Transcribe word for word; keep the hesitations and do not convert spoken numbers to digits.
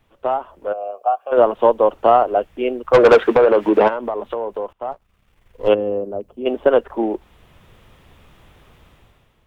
qaar kamid la soo doortaa laakiin Congress-ka badan guud ahaan baa la soo doortaa laakiin sanadku